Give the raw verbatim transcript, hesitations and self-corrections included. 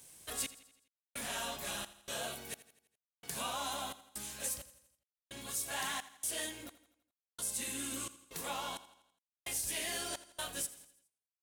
To cross, I still love the